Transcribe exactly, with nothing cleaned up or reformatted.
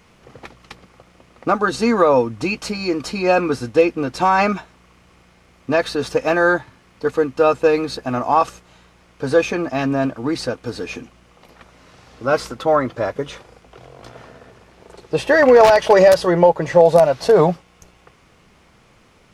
Number zero, D T and T M is the date and the time. Next is to enter different uh, things and an off position and then reset position. So that's the touring package. The steering wheel actually has some remote controls on it too.